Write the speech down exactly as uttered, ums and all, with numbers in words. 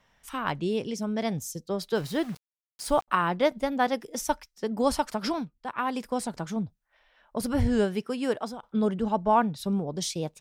ferdig liksom renset og støvsugd, så er det den der sakte, gå-sakte-aksjon. Det er litt gå-sakte-aksjon. Og så behøver vi ikke å gjøre, altså når du har barn, så må det skje ting.